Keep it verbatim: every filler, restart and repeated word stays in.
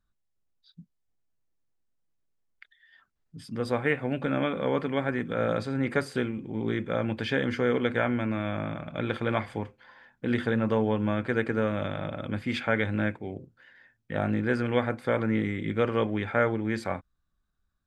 بس ده صحيح، وممكن أوقات أوقات الواحد يبقى أساسا يكسل ويبقى متشائم شوية، يقول لك يا عم أنا إيه اللي خليني أحفر، إيه اللي خليني أدور، ما كده كده مفيش حاجة هناك و... يعني لازم الواحد فعلا ي- يجرب ويحاول ويسعى.